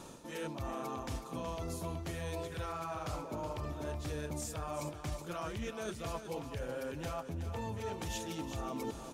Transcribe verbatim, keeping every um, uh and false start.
Nie mam koksu pięć gram, odlecieć sam w krainę zapomnienia. W głowie myśli mam,